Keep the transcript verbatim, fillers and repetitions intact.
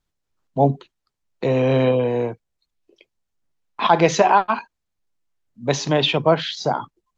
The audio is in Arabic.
ممكن. آه حاجة ساقعة بس ما يشربهاش ساقعة.